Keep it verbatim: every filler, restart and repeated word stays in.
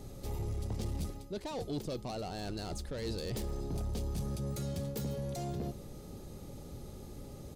Look how autopilot I am now, it's crazy.